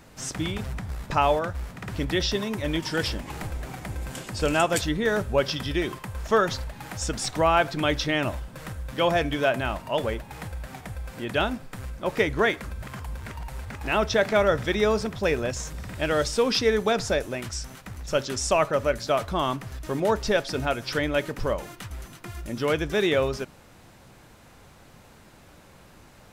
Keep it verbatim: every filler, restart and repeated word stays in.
speed, power, conditioning, and nutrition. So now that you're here, what should you do? First, subscribe to my channel. Go ahead and do that now. I'll wait. You done? Okay, great. Now check out our videos and playlists and our associated website links, such as soccer athletics dot com, for more tips on how to train like a pro. Enjoy the videos.